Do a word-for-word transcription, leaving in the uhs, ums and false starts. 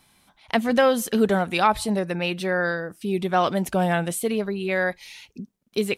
And for those who don't have the option, they're the major few developments going on in the city every year. Is it